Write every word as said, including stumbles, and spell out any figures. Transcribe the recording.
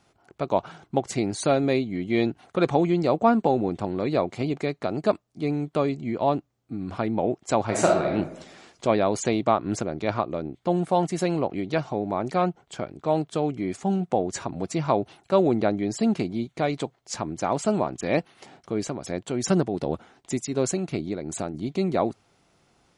不過目前尚未如願，佢哋抱怨有關部門同旅遊企業嘅緊急應對預案唔係冇就係失靈。再有四百五十人嘅客輪東方之星六月一號晚間長江遭遇風暴沉沒之後，救援人員星期二繼續尋找生還者。據新華社最新嘅報道，截至到星期二凌晨已經有